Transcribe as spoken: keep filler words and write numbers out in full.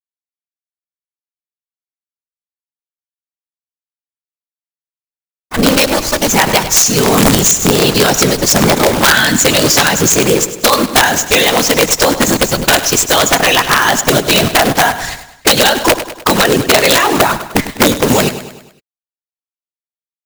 me gusta que sea de acción, misterio, así me gusta de romance, me gustan las series tontas, que veamos series tontas que son todas chistosas, relajadas, que no tienen tanta, que ayudan como a limpiar el aura.